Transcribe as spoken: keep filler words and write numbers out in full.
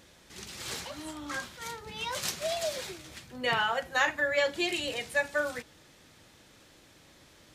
It's oh. a for real kitty. No, it's not a for real kitty. It's a for real.